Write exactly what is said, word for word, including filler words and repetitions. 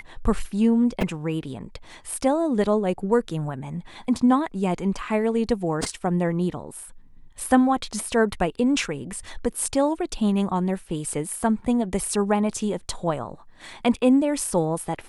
perfumed and radiant, still a little like working women, and not yet entirely divorced from their needles. Somewhat disturbed by intrigues, but still retaining on their faces something of the serenity of toil, and in their souls that